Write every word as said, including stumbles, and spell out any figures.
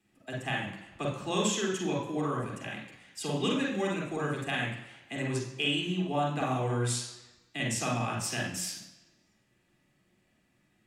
a tank, but closer to a quarter of a tank. So a little bit more than a quarter of a tank, and it was eighty-one dollars and some odd cents.